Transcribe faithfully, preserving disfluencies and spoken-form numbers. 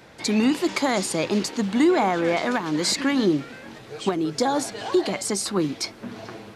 to move the cursor into the blue area around the screen. When he does, he gets a sweet.